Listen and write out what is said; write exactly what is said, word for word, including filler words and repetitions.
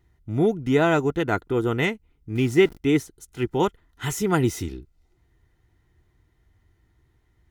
মোক দিয়াৰ আগতে ডাক্তৰজনে নিজে টেষ্ট ষ্ট্ৰিপত হাঁচি মাৰিছিল।